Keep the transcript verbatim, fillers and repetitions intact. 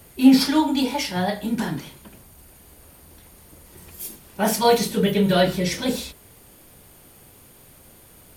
Ihn schlugen die Häscher im Bande. Was wolltest du mit dem Dolche? Sprich!